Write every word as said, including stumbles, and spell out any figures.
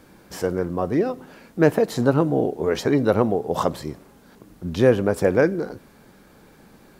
السنة الماضية ما فاتش درهم وعشرين درهم وخمسين. الدجاج مثلا